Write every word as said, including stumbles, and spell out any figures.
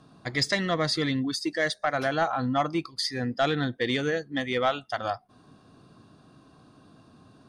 Aquesta innovació lingüística és paral·lela al nòrdic occidental en el període medieval tardà.